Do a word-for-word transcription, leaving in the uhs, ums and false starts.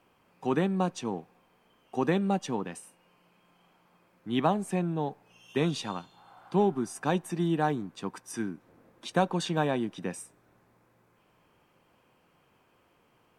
小伝馬町、小伝馬町です。にばん線の電車は東武スカイツリーライン直通北越谷行きです。